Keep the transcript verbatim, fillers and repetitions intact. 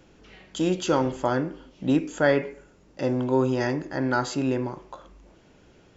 Chee Cheong Fun Deep Fried Ngoh Hiang and Nasi Lemak